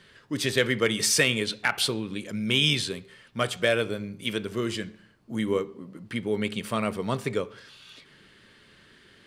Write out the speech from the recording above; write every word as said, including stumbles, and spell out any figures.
which, as everybody is saying, is absolutely amazing, much better than even the version we were people were making fun of a month ago.